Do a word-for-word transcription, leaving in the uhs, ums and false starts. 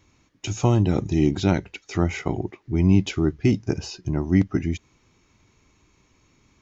To find out the exact threshold, we need to repeat this in a reproducible